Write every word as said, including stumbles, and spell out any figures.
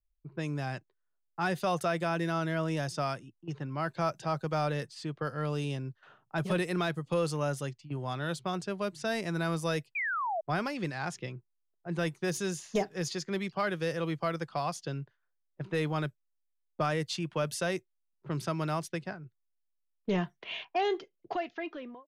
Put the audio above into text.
thing that I felt I got in on early. I saw Ethan Marcotte talk about it super early, and I put yep. it in my proposal as like, do you want a responsive website? And then I was like, why am I even asking? And like, this is, yep. it's just going to be part of it. It'll be part of the cost. And if they want to buy a cheap website from someone else, they can. Yeah. And quite frankly, most